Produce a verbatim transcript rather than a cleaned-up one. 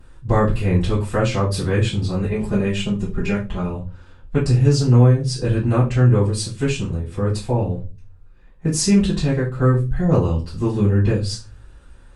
Barbicane took fresh observations on the inclination of the projectile, but to his annoyance it had not turned over sufficiently for its fall. It seemed to take a curve parallel to the lunar disk.